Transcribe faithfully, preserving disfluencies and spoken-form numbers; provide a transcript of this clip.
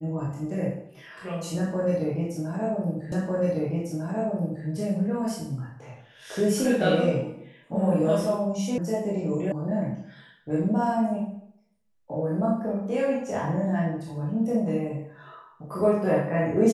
것 같은데 그럼요. 지난번에도 얘기했지만 할아버님 지난번에도 얘기했지만 할아버님 굉장히 훌륭하신 분 같아. 그 그래 시대에 나도 어 어 나도 여성 시민자들이 요리하는 거는 웬만히 어 웬만큼 깨어 있지 않은 한 정말 힘든데 어 그걸 또 약간 의